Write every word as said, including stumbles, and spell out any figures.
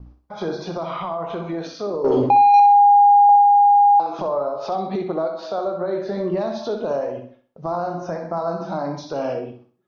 captures to the heart of your soul. And for some people out celebrating yesterday, Saint Valentine's Day.